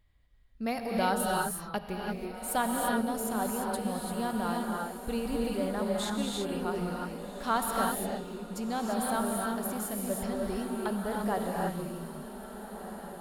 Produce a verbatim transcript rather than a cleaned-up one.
ਮੈਂ ਉਦਾਸ ਹਾਂ ਅਤੇ ਸਾਨੂੰ ਉਹਨਾਂ ਸਾਰੀਆਂ ਚੁਣੌਤੀਆਂ ਨਾਲ ਪ੍ਰੇਰਿਤ ਰਹਿਣਾ ਮੁਸ਼ਕਲ ਹੋ ਰਿਹਾ ਹੈ, ਖ਼ਾਸ ਕਰਕੇ ਜਿਨ੍ਹਾਂ ਦਾ ਸਾਹਮਣਾ ਅਸੀਂ ਸੰਗਠਨ ਦੇ ਅੰਦਰ ਕਰ ਰਹੇ ਹਾਂ।